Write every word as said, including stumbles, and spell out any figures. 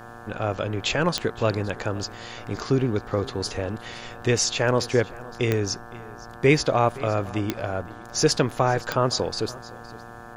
of a new channel strip plugin that comes included with Pro Tools ten. This channel strip is based off of the uh, System five console. So